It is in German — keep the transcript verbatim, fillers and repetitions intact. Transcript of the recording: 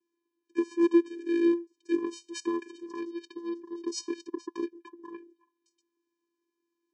beförderte er die ersten staatlichen Einrichtungen und das Recht auf Eigentum ein.